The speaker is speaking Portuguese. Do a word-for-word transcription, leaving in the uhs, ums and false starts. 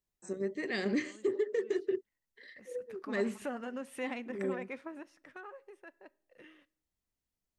Sou veterana. Meu Jesus. Eu só tô Mas começando a não sei ainda como é que faz as coisas.